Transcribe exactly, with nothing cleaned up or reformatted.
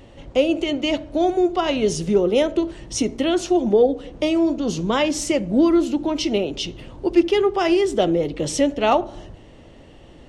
é entender como um país violento se transformou em um dos mais seguros do continente. O pequeno país da América Central